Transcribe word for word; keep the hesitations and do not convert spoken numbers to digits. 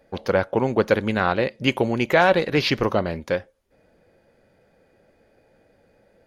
inoltre a qualunque terminale di comunicare reciprocamente.